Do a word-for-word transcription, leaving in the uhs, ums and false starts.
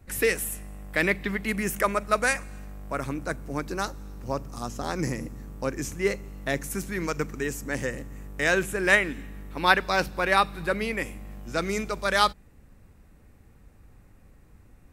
Access, connectivity भी इसका मतलब है, और हम तक पहुंचना बहुत आसान है, और इसलिए एक्सेस भी मध्य प्रदेश में है। एल से लैंड, हमारे पास पर्याप्त जमीन है, जमीन तो पर्याप्त